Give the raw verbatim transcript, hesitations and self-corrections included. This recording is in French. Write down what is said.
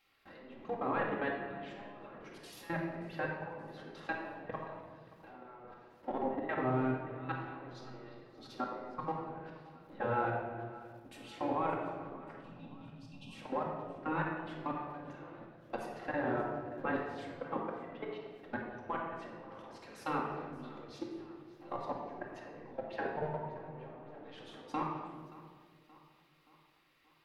Et du coup, bah ouais, les manipulations euh, judiciaires du piano, elles sont très importantes. Euh, pour en venir, euh, là, c'est aussi intéressant. Il y a l'institution rôle, l'institution rôle, qui je crois qu'en fait, bah, c'est très, euh, ouais, je suis un peu épique, et bah, pour moi, je vais essayer de transcrire ça un peu de musique aussi, dans le sens où je vais mettre des gros pianos, des choses comme ça.